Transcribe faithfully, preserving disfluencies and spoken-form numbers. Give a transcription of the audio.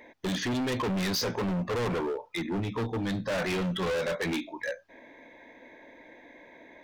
El filme comienza con un prólogo, el único comentario en toda la película.